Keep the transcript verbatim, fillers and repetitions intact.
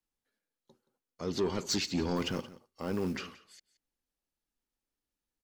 Also hat sich die heute einundvierzig